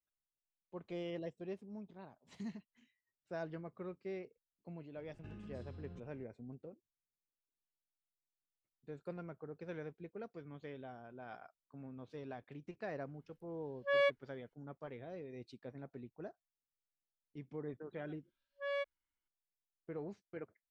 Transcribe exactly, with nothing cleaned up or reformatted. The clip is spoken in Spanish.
porque la historia es muy rara. O sea, yo me acuerdo que como yo la vi hace mucho, ya esa película salió hace un montón. Entonces, cuando me acuerdo que salió de película, pues no sé, la, la, como no sé, la crítica era mucho por, porque pues había como una pareja de, de chicas en la película y por eso, o sea, li- pero uff, pero